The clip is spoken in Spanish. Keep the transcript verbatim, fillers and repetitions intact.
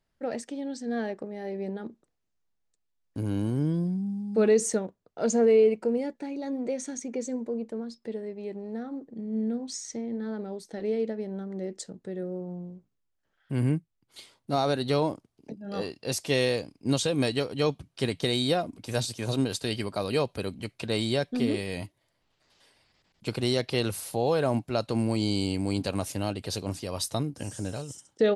Pero es que yo no sé nada de comida de Vietnam. Por Mm, eso, o sea, de comida tailandesa sí que sé un poquito más, pero de Vietnam no sé nada. Me gustaría ir a Vietnam, de hecho, pero, ujú. No, a ver, yo pero no. eh, es que, no sé, me- yo, yo cre- creía, quizás, quizás me estoy equivocado yo, pero yo creía Ujú. que, yo creía que el pho era un plato muy, muy internacional y que se conocía bastante en general.